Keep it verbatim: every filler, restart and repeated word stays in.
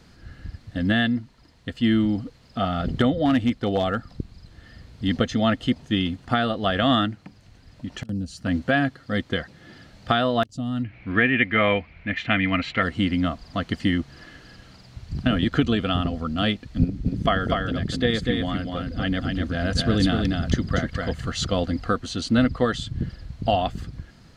And then if you uh, don't want to heat the water, you, but you want to keep the pilot light on, you turn this thing back right there. Pilot light's on, ready to go next time you want to start heating up. Like if you, I don't know, you could leave it on overnight and fire it up the next day if you wanted, but I never do that. That's really not too practical for scalding purposes. And then of course, off.